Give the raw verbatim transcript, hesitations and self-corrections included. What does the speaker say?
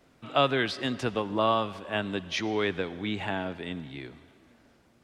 others into the love and the joy that we have in you.